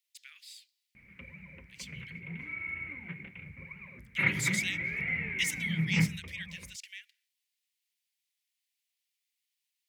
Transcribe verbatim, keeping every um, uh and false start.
spouse makes you wonder. But I'd also say, isn't there a reason that Peter gives this command?